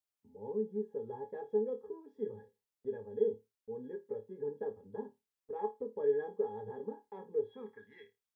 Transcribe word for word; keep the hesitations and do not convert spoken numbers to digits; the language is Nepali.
म यी सल्लाहकारसँग खुसी भएँ किनभने उनले प्रति घण्टा भन्दा प्राप्त परिणामको आधारमा आफ्नो शुल्क लिए।